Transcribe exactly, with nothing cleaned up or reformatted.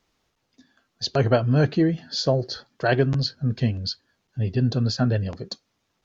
I spoke about Mercury, salt, dragons, and kings, and he didn't understand any of it.